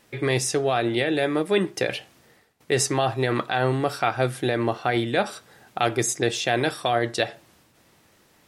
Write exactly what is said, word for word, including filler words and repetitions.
Ag mé sa bhaile le mo bhaintear. Is maith liom ann mo chaitheamh le mo haghaidh agus le seanna chairde.